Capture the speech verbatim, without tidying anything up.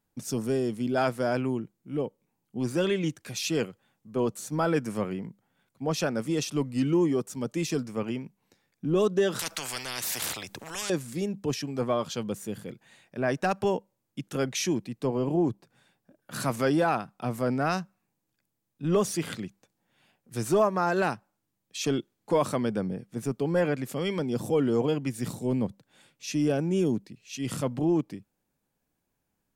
סובב, הילה ועלול. לא. הוא עוזר לי להתקשר בעוצמה לדברים, כמו שהנביא יש לו גילוי עוצמתי של דברים, לא דרך התובנה השכלית. הוא לא הבין פה שום דבר עכשיו בשכל, אלא הייתה פה התרגשות, התעוררות, חוויה, הבנה לא שכלית. וזו המעלה של כוח המדמה. וזאת אומרת, לפעמים אני יכול לעורר בי זיכרונות, שיעניעו אותי, שיחברו אותי,